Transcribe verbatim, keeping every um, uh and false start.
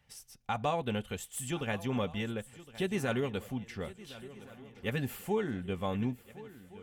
à bord de notre studio de radio mobile qui a des allures de food truck. Il y avait une foule devant nous.